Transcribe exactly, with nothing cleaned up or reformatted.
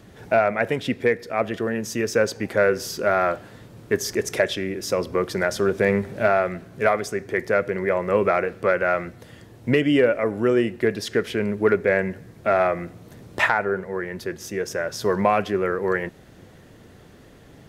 Um, I think she picked object-oriented C S S because uh, it's it's catchy, it sells books and that sort of thing. Um, it obviously picked up and we all know about it, but um, maybe a, a really good description would have been um, pattern-oriented C S S or modular-oriented.